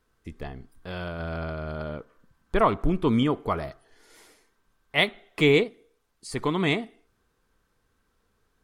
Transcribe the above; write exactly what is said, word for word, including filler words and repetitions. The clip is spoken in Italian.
di temi. Uh, però il punto mio qual è? È che, secondo me,